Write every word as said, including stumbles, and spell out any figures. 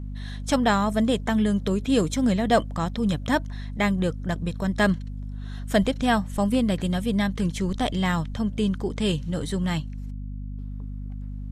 Trong đó, vấn đề tăng lương tối thiểu cho người lao động có thu nhập thấp đang được đặc biệt quan tâm. Phần tiếp theo, phóng viên Đài Tiếng nói Việt Nam thường trú tại Lào thông tin cụ thể nội dung này.